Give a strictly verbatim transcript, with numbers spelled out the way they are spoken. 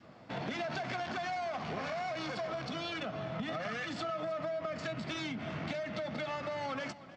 Il attaque à l'intérieur. Oh, il sort le trune. Il est parti sur la roue avant, Max Dembski. Quel tempérament.